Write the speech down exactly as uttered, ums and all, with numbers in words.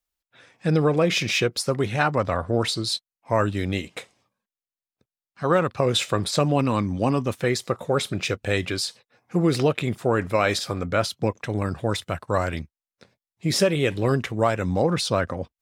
and the relationships that we have with our horses are unique. I read a post from someone on one of the Facebook horsemanship pages who was looking for advice on the best book to learn horseback riding. He said he had learned to ride a motorcycle